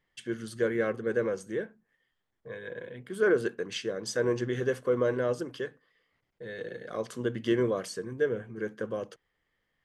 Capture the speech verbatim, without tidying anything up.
hiçbir rüzgar yardım edemez diye. Ee, güzel özetlemiş yani. Sen önce bir hedef koyman lazım ki e, altında bir gemi var senin, değil mi? Mürettebatı